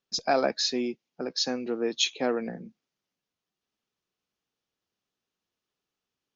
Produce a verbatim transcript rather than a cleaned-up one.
is Alexey Alexandrovich Karenin.